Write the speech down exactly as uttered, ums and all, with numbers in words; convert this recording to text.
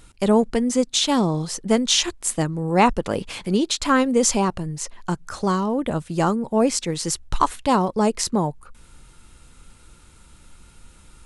It opens its shells, then shuts them rapidly, and each time this happens, a cloud of young oysters is puffed out like smoke.